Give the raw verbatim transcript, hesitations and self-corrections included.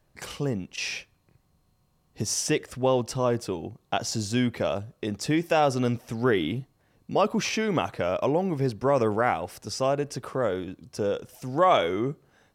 clinch his sixth world title at Suzuka in two thousand three, Michael Schumacher, along with his brother Ralph, decided to, crow, to throw